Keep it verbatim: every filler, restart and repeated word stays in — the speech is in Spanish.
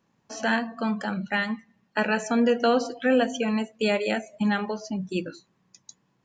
con Canfranc a razón de dos relaciones diarias en ambos sentidos.